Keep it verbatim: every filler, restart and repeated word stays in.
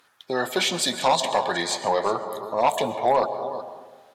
Their efficiency cost properties, however, are often poor.